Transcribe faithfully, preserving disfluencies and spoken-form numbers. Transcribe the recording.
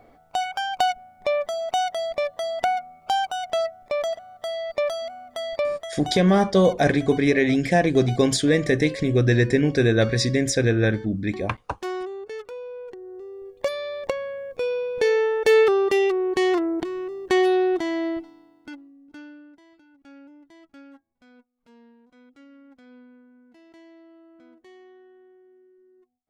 Fu chiamato a ricoprire l'incarico di consulente tecnico delle tenute della Presidenza della Repubblica.